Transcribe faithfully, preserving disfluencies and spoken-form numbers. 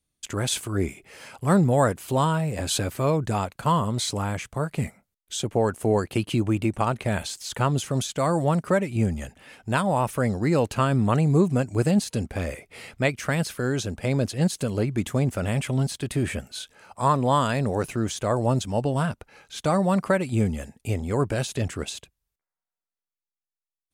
stress-free. Learn more at flysfo.com slash parking. Support for K Q E D podcasts comes from Star One Credit Union, now offering real-time money movement with Instant Pay. Make transfers and payments instantly between financial institutions, online or through Star One's mobile app. Star One Credit Union, in your best interest.